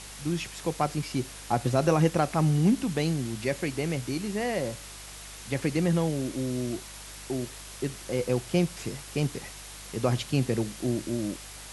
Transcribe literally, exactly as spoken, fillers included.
dos psicopatas em si. Apesar dela retratar muito bem o Jeffrey Dahmer deles, é... Jeffrey Dahmer não, o... o, o é, é o Kemper, Kemper, Edward Kemper, o, o, o